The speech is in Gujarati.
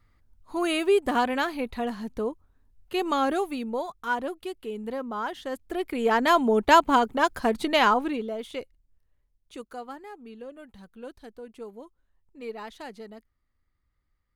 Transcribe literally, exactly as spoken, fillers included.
હું એવી ધારણા હેઠળ હતો કે મારો વીમો આરોગ્ય કેન્દ્રમાં શસ્ત્રક્રિયાના મોટાભાગના ખર્ચને આવરી લેશે. ચૂકવવાના બિલોનો ઢગલો થતો જોવો નિરાશાજનક